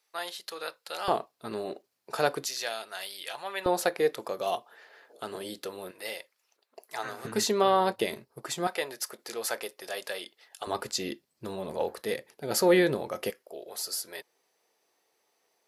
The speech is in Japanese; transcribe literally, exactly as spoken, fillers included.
ない人だったらあの辛口じゃない甘めのお酒とかがあのいいと思うんで、あの福島県福島県で作ってるお酒って大体甘口のものが多くて、だからそういうのが結構おすすめ。